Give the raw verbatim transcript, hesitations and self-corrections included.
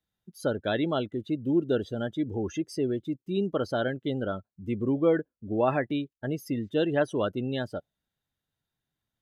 सरकारी मालकेची दूरदर्शनाची भौशीक सेवेचीं तीन प्रसारण केंद्रां दिब्रुगड, गुवाहाटी आनी सिलचर ह्या सुवातींनी आसात.